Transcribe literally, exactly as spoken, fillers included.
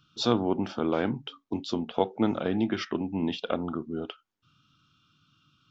Die Nutzer wurden verleimt und zum Trocknen einige Stunden nicht angerührt.